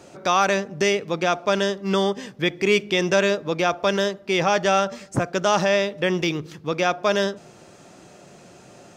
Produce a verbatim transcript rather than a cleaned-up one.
ਕਾਰ ਦੇ ਵਿਗਿਆਪਨ ਨੂੰ ਵਿਕਰੀ ਕੇਂਦਰ ਵਿਗਿਆਪਨ ਕਿਹਾ ਜਾ ਸਕਦਾ ਹੈ। ਡੰਡੀ ਵਿਗਿਆਪਨ